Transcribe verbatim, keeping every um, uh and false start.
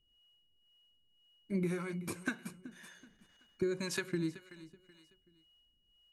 جامد. كده اتنين صفر ليك.